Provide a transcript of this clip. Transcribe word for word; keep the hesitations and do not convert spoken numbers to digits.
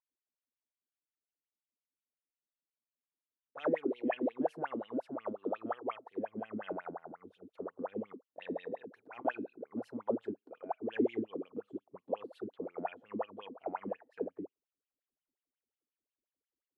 بتتعمل مثلًا بادجت قليل والّا بادجت متوسط والّا عشان برضه أبقى عامل حسابي؟